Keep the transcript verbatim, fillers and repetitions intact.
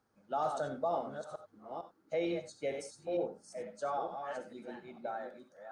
Last and bound, Hayes gets sports a job as legal aid director.